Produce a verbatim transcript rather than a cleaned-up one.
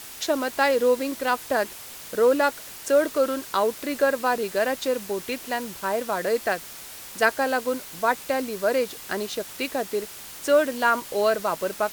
क्षमताय roving क्राफ्टांत, रोलाक चड करून आउट्रिगर वा रिगराचेर बोटींतल्यान भायर वाडयतात, जाका लागून वाडट्या लीव्हरेज आनी शक्तीखातीर चड लांब ओअर वापरपाक